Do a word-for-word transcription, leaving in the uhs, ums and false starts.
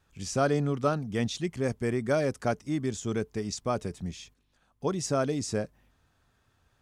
Risale-i Nur'dan gençlik rehberi gayet kat'î bir surette ispat etmiş. O risale ise